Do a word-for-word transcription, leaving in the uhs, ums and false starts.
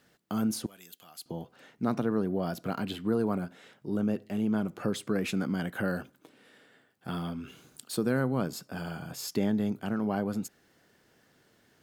unsweaty as possible. Not that I really was, but I just really want to limit any amount of perspiration that might occur. Um, so there I was, uh, standing. I don't know why I wasn't